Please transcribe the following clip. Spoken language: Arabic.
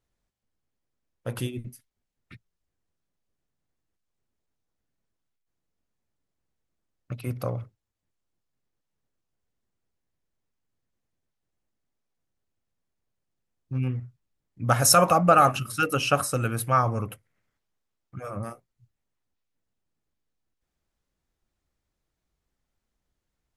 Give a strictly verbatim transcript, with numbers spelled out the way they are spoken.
اكيد. اكيد طبعا. مم. بحسها بتعبر عن شخصية الشخص اللي بيسمعها برضه. آه.